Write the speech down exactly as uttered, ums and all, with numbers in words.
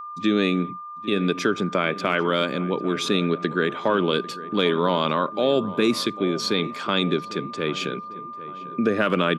doing in the church in Thyatira and what we're seeing with the great harlot later on are all basically the same kind of temptation. They have an idea